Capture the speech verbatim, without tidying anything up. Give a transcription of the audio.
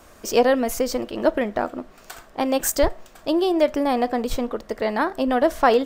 Error message எனக்கு இங்கே print ஆகணும். அண்ட் நெக்ஸ்ட்டு இங்கே இந்த இடத்துல நான் என்ன கண்டிஷன் கொடுத்துக்கிறேன்னா என்னோடய ஃபைல்